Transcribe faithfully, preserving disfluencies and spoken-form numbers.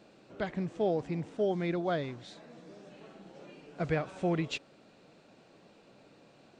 back and forth in four metre waves. About forty